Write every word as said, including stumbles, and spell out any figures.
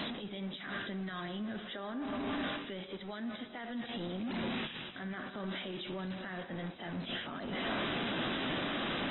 is in chapter nine of John, verses one to seventeen, and that's on page one thousand seventy-five.